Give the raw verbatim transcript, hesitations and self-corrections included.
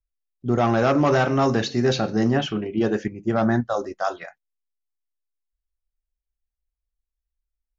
Durant l'Edat Moderna el destí de Sardenya s'uniria definitivament al d'Itàlia.